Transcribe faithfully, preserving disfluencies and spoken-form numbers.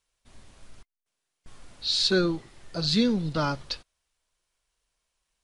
So assume that